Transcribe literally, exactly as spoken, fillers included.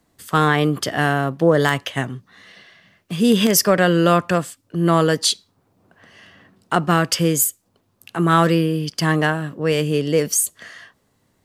find a boy like him. He has got a lot of knowledge about his Maori Tanga, where he lives.